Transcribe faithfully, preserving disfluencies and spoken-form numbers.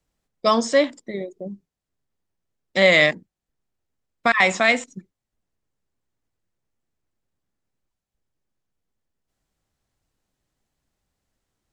Com certeza. É, faz, faz.